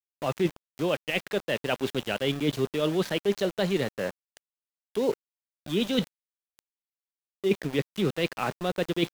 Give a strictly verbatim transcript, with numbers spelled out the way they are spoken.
और फिर जो अट्रैक्ट करता है फिर आप उसमें ज़्यादा इंगेज होते हैं और वो साइकिल चलता ही रहता है। तो ये जो एक व्यक्ति होता है, एक आत्मा का जब एक